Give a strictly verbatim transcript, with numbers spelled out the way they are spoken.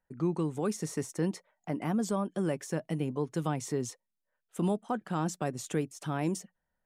Google Voice Assistant, and Amazon Alexa-enabled devices. For more podcasts by The Straits Times,